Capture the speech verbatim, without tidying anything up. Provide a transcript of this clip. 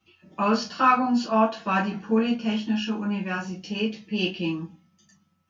Austragungsort war die Polytechnische Universität Peking.